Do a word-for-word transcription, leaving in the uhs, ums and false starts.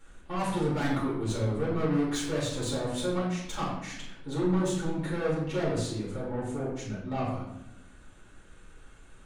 After the banquet was over, Marie expressed herself so much touched as almost to incur the jealousy of her more fortunate lover.